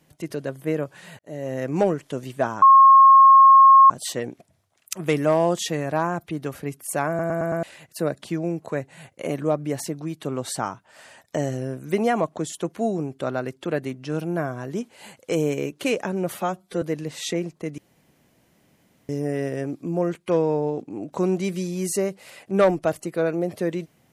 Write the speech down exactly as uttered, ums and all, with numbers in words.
davvero eh, molto vivace, veloce, rapido, frizzante, insomma chiunque eh, lo abbia seguito lo sa. Eh, veniamo a questo punto alla lettura dei giornali eh, che hanno fatto delle scelte di eh, molto condivise, non particolarmente originali,